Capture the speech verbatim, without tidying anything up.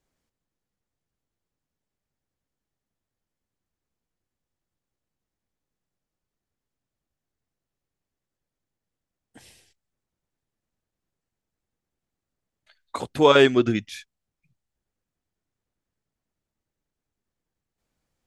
Courtois et Modric.